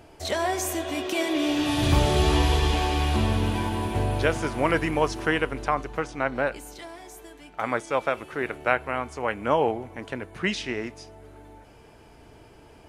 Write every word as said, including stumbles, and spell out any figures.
Just the beginning. Jess is one of the most creative and talented person I've met. I myself have a creative background, so I know and can appreciate